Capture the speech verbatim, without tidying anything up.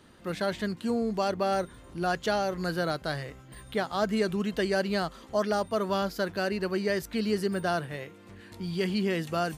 प्रशासन क्यों बार बार लाचार नजर आता है? क्या आधी अधूरी तैयारियां और लापरवाह सरकारी रवैया इसके लिए जिम्मेदार है? यही है इस बार